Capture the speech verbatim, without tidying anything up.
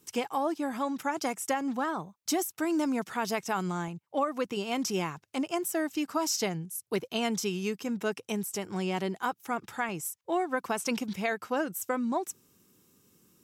to get all your home projects done well. Just bring them your project online or with the Angie app and answer a few questions. With Angie, you can book instantly at an upfront price or request and compare quotes from multiple